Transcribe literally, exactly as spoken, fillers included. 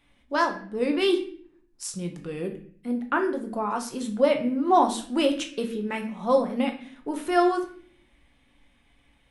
"Well, Booby," sneered the bird, "and under the grass is wet moss which, if you make a hole in it, will fill with